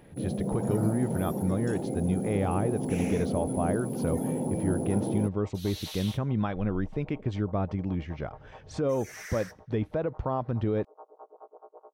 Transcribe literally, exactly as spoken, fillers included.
Just a quick overview, if you're not familiar, it's the new A I that's going to get us all fired. So if you're against universal basic income, you might want to rethink it because you're about to lose your job. So, but they fed a prompt into it.